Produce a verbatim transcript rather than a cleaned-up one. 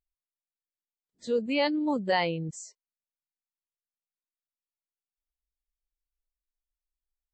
Judean Modains